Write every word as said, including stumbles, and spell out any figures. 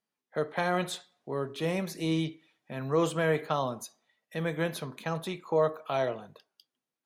Her parents were James E. and Rosemary Collins, immigrants from County Cork, Ireland.